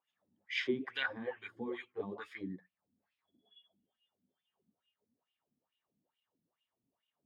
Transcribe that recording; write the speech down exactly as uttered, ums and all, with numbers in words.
Shake the hand before you plow the field.